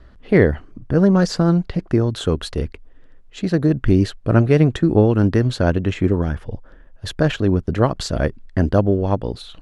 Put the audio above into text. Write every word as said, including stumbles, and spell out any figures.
Here, Billy, my son, take the old soap stick. She's a good piece, but I'm getting too old and dim-sighted to shoot a rifle, especially with the drop sight and double wobbles.